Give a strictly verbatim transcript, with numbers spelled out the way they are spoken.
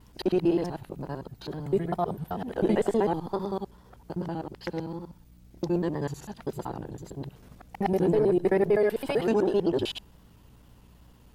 Women